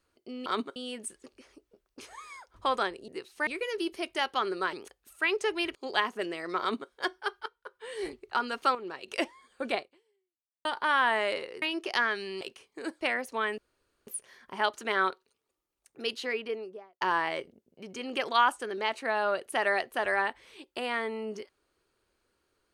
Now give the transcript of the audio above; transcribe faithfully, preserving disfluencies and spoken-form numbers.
needs... Hold on. Frank, you're going to be picked up on the mic. Frank took me to laugh in there, Mom. On the phone mic. Okay. Uh, Frank, um, Paris once, I helped him out. Made sure he didn't get, uh, didn't get lost in the metro, et cetera, et cetera. And